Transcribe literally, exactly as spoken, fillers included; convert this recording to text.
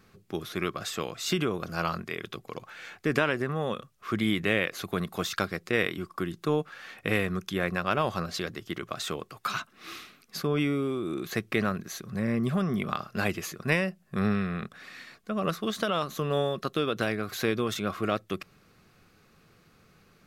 をする場所、資料が並んでいるところで、誰でもフリーでそこに腰掛けてゆっくりと、えー、向き合いながらお話ができる場所とか、そういう設計なんですよね。日本にはないですよね。うん、だからそうしたらその例えば大学生同士がフラッと